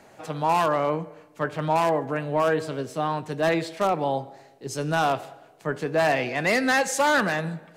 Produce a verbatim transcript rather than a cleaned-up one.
tomorrow, for tomorrow will bring worries of its own. Today's trouble is enough for today. And in that sermon,